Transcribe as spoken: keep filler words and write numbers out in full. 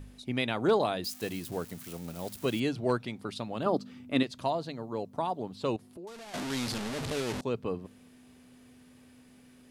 He may not realize that he's working for someone else, but he is working for someone else, and it's causing a real problem. So for that reason, we'll play a clip of